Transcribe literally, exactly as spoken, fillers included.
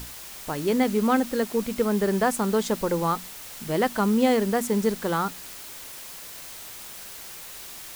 பையனை விமானத்துல கூட்டிட்டு வந்திருந்தா சந்தோஷப்படுவான். விலை கம்மியா இருந்தா செஞ்சிருக்கலாம்.